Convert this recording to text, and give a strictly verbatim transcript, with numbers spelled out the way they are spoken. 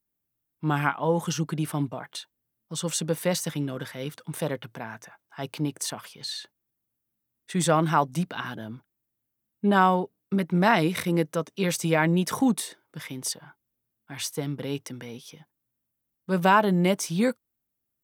Maar haar ogen zoeken die van Bart, alsof ze bevestiging nodig heeft om verder te praten. Hij knikt zachtjes. Suzanne haalt diep adem. Nou, met mij ging het dat eerste jaar niet goed, begint ze. Haar stem breekt een beetje. We waren net hier